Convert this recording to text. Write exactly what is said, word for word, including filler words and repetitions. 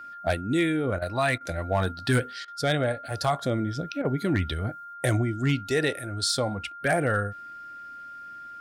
I knew and I liked and I wanted to do it. So anyway, I talked to him and he's like, yeah, we can redo it. And we redid it and it was so much better.